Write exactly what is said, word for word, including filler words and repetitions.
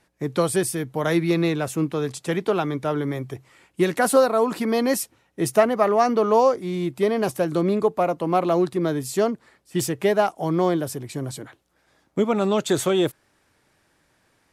Entonces, eh, por ahí viene el asunto del Chicharito, lamentablemente. Y el caso de Raúl Jiménez, están evaluándolo y tienen hasta el domingo para tomar la última decisión si se queda o no en la selección nacional. Muy buenas noches, oye.